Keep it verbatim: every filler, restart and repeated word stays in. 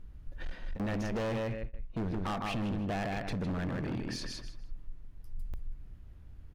The next day, he was optioned back to the minor leagues.